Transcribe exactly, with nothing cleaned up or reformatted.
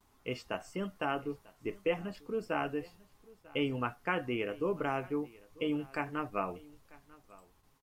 está sentado de pernas cruzadas em uma cadeira dobrável em um carnaval.